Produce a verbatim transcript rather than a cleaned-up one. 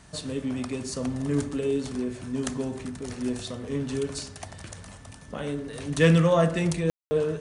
Maybe we get some new players, we have new goalkeepers, we have some injured. But in, in general, I think uh,